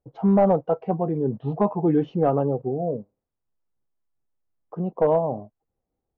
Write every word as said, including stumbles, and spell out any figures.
천만 원 딱 해버리면 누가 그걸 열심히 안 하냐고. 그니까,